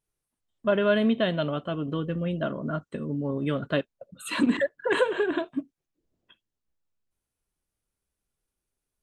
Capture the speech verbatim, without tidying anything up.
我々みたいなのは多分どうでもいいんだろうなって思うようなタイプなんですよね。